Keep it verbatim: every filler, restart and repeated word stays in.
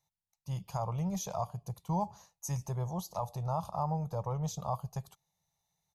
Die karolingische Architektur zielte bewusst auf die Nachahmung der römischen Architektur.